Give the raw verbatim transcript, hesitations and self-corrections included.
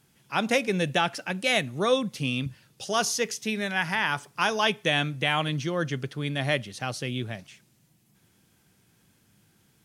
I'm taking the Ducks, again, road team, plus sixteen and a half. I like them down in Georgia between the hedges. How say you, Hench?